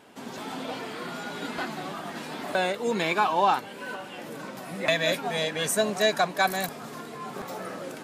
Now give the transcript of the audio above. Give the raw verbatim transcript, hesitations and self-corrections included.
誒，烏梅甲蚵啊，袂袂袂袂酸，這甘甘的。